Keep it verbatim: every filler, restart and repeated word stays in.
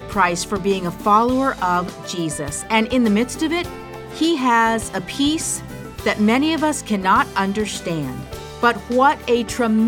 price for being a follower of Jesus. And in the midst of it, He has a peace that many of us cannot understand. But what a tremendous